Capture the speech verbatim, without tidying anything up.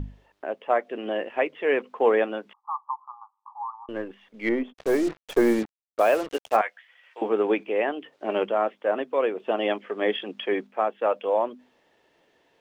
attacked in the heights area of Corey, and it's is used to two violent attacks over the weekend, and I'd asked anybody with any information to pass that on.